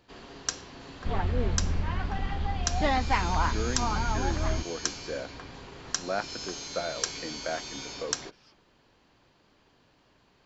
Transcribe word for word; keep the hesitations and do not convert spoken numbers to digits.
During the period before his death, Lapidus' style came back into focus.